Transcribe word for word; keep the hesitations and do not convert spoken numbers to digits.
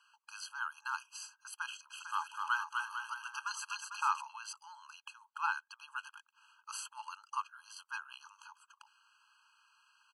is very nice, especially because the Miss Cow is only too glad to be rid of it. A swollen udder is very uncomfortable.